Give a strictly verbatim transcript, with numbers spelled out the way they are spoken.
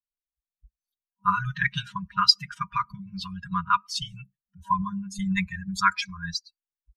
Aludeckel von Plastikverpackungen sollte man abziehen, bevor man sie in den gelben Sack schmeißt.